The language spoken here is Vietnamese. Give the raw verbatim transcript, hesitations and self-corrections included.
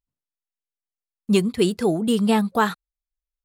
Những thủy thủ đi ngang qua.